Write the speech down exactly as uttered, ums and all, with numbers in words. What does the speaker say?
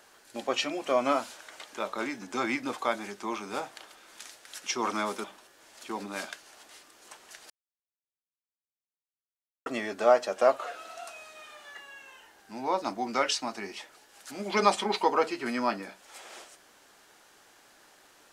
Но почему-то она... Так, а видно? Да, видно в камере тоже, да? Черная вот эта, темная. Не видать, а так... Ну ладно, будем дальше смотреть. Ну, уже на стружку обратите внимание.